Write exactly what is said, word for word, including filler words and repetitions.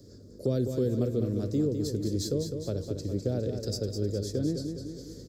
cuál fue el marco normativo que se utilizó para justificar estas adjudicaciones